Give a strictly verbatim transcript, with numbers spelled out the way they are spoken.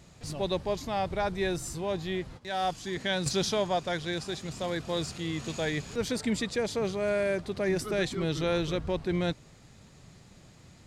Z Podopoczna, brat jest z Łodzi, ja przyjechałem z Rzeszowa, także jesteśmy z całej Polski i tutaj przede wszystkim się cieszę, że tutaj jesteśmy, że, że po tym